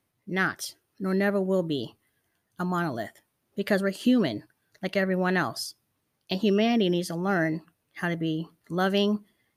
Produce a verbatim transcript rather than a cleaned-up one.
not, nor never will be, a monolith, because we're human like everyone else. And humanity needs to learn how to be loving